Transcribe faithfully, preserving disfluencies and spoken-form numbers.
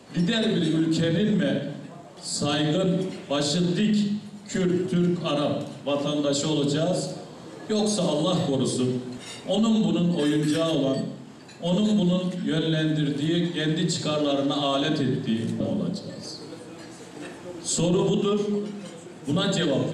lider bir ülkenin mi saygın, başı dik Kürt, Türk, Arap vatandaşı olacağız? Yoksa Allah korusun onun bunun oyuncağı olan, onun bunun yönlendirdiği, kendi çıkarlarına alet ettiği olacağız. Soru budur. Buna cevap